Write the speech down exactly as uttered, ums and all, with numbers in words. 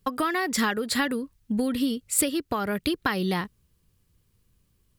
ଅଗଣା ଝାଡ଼ୁ ଝାଡ଼ୁ ବୁଢ଼ୀ ସେହି ପରଟି ପାଇଲା।